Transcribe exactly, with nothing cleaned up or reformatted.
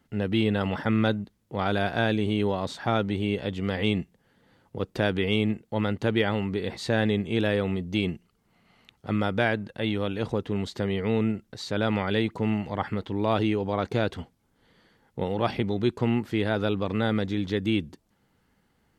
نبينا محمد وعلى آله وأصحابه أجمعين والتابعين ومن تبعهم بإحسان إلى يوم الدين. أما بعد، أيها الإخوة المستمعون، السلام عليكم ورحمة الله وبركاته، وأرحب بكم في هذا البرنامج الجديد